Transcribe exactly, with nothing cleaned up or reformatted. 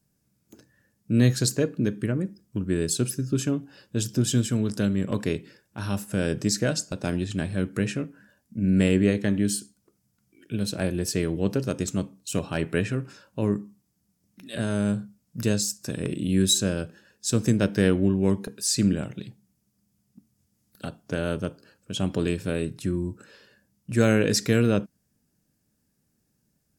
Next step in the pyramid will be the substitution. The substitution will tell me, okay, I have uh, this gas that I'm using at high pressure. Maybe I can use, let's, uh, let's say, water that is not so high pressure, or uh, just uh, use uh, something that uh, will work similarly. That, uh, that for example, if uh, you you are scared that